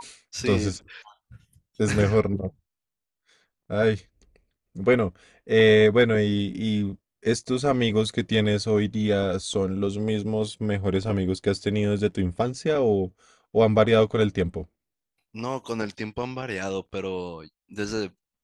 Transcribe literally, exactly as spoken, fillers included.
Sí, Entonces, es mejor no. Ay, bueno, eh, bueno, y, y estos amigos que tienes hoy día son los mismos mejores amigos que has tenido desde tu infancia o, o han variado con el tiempo? no, con el tiempo han variado, pero desde